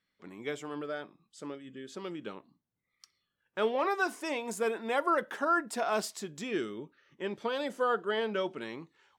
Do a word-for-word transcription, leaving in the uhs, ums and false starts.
You guys remember that? Some of you do, some of you don't. And one of the things that it never occurred to us to do in planning for our grand opening